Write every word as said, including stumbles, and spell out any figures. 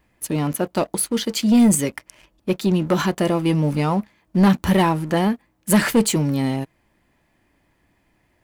to usłyszeć język, jakimi bohaterowie mówią, naprawdę zachwycił mnie.